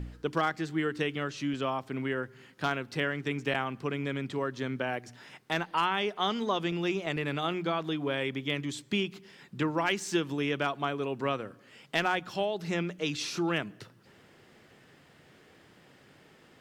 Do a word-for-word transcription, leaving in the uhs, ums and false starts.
the practice, we were taking our shoes off and we were kind of tearing things down, putting them into our gym bags. And I unlovingly and in an ungodly way began to speak derisively about my little brother. And I called him a shrimp.